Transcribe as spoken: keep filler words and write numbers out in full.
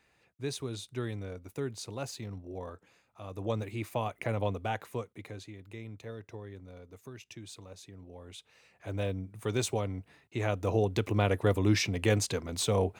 This was during the the Third Silesian War, uh, the one that he fought kind of on the back foot because he had gained territory in the the first two Silesian Wars, and then for this one, he had the whole diplomatic revolution against him, and so